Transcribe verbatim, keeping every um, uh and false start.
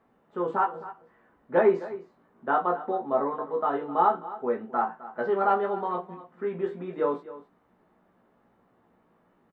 So, sa, guys, dapat po marunong po tayong magkwenta. Kasi marami akong mga previous videos